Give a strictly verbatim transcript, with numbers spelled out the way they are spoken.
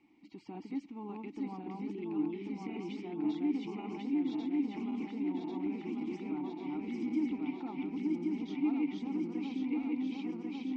соответствовало этому определению. Президент упрекал президента Швейна в возвращении